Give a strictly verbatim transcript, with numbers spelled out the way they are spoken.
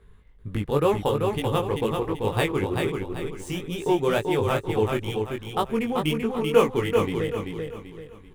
বিপদৰ সন্মুখীন হোৱা প্ৰকল্পটোক সহায় কৰিবলৈ চি ই অ' গৰাকী অহাৰ খবৰটো দি আপুনি মোৰ দিনটো সুন্দৰ কৰি তুলিলে।